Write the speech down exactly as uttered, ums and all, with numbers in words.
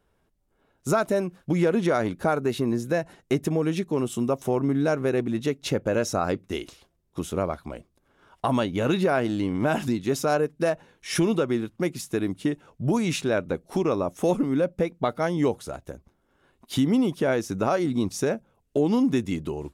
Zaten bu yarı cahil kardeşiniz de etimoloji konusunda formüller verebilecek çepere sahip değil. Kusura bakmayın. Ama yarı cahilliğin verdiği cesaretle şunu da belirtmek isterim ki bu işlerde kurala, formüle pek bakan yok zaten. Kimin hikayesi daha ilginçse onun dediği doğru